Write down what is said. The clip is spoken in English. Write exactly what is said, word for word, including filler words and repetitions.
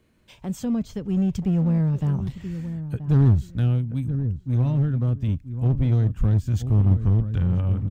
and so much that we need to be aware of, Al. Uh, there is. Now, we, we've all heard about the opioid crisis, quote unquote. Uh,